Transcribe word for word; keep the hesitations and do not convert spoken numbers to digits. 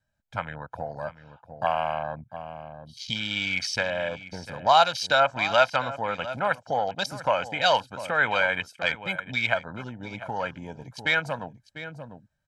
Tommy Wirkola. Um, um, he said, there's a lot of stuff we left on the floor, like the North Pole, Missus Claus, the elves, but story-wise, I think we have a really, really cool idea that expands on the expands on the